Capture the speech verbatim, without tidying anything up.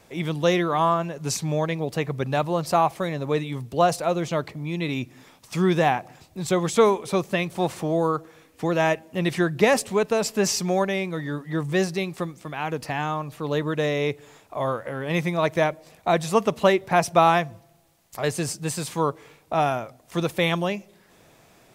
Even later on this morning, we'll take a benevolence offering and the way that you've blessed others in our community through that. And so we're so so thankful for, for that. And if you're a guest with us this morning, or you're you're visiting from, from out of town for Labor Day or, or anything like that, uh, just let the plate pass by. This is this is for uh, for the family.